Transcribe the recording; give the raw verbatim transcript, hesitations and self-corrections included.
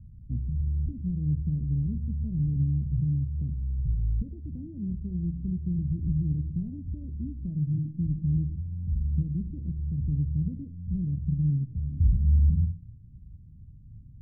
Тут варылася ў беларускіх паралельна грамадства. Гэта пытанне абмяркоўваюць палітолагі Юрый Кравусаў і Сергей Николюк. Вядучы экспертызы свабоды Валер Карбанович.